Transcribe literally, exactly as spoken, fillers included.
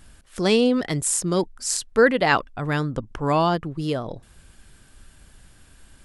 Flame and smoke spurted out around the broad wheel.